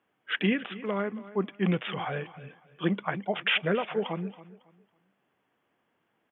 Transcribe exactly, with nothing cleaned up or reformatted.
Stehen zu bleiben und innezuhalten bringt einen oft schneller voran.